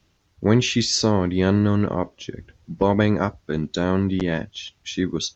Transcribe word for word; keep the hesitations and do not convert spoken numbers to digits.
When she saw the unknown object bobbing up and down the edge, she was